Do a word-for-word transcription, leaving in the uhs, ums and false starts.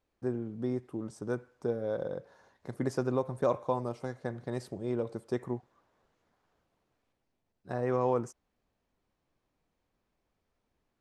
البيت والاستادات آه، كان في الاستاد اللي هو كان فيه ارقام ده، مش فاكر كان كان اسمه ايه لو تفتكروا. ايوه هو الاستاد.